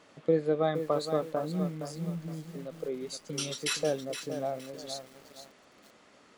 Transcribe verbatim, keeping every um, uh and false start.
Мы призываем посла Тамим незамедлительно провести неофициальное пленарное заседание.